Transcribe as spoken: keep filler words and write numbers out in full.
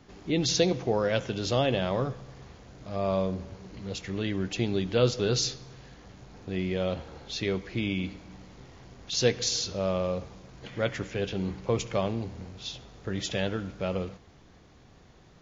In Singapore at the design hour, uh, Mister Lee routinely does this. The uh, C O P six uh, retrofit and postcon is pretty standard, about a